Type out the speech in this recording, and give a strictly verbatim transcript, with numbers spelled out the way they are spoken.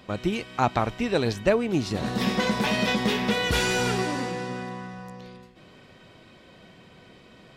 matí a partir de les deu i mitja.